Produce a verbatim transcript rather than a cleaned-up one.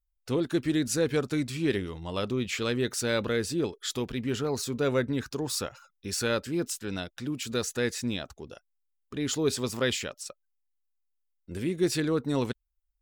Только перед запертой дверью молодой человек сообразил, что прибежал сюда в одних трусах, и, соответственно, ключ достать неоткуда. Пришлось возвращаться. Двигатель отнял время.